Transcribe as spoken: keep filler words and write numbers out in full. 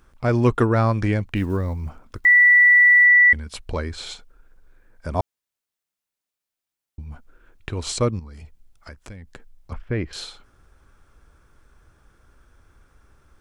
I look around the empty room, the in its place, and all till suddenly I think a face.